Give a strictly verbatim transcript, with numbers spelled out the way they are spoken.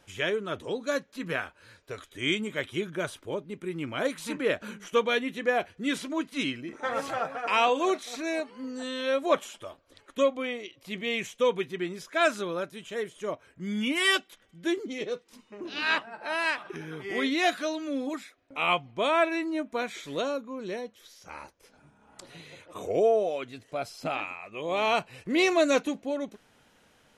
Езжаю надолго от тебя, так ты никаких господ не принимай к себе, чтобы они тебя не смутили. А лучше э, вот что. Кто бы тебе и что бы тебе ни сказывал, отвечай все «нет, да нет». Уехал муж, а барыня пошла гулять в сад. Ходит по саду, а мимо на ту пору